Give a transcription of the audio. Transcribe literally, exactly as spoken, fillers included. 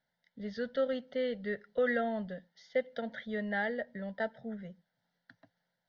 Les autorités de Hollande septentrionale l'ont approuvé.